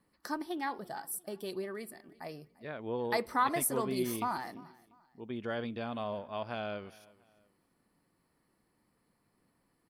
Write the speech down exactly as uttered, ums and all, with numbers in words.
come hang out with us at Gateway to Reason. I yeah, well, I promise I it'll we'll be, be fun. We'll be driving down. I'll I'll have